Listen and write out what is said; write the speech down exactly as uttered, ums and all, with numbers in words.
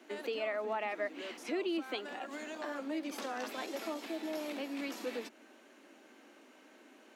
theater or whatever, who do you think of? Uh, movie stars like Nicole Kidman. Maybe Reese Witherspoon.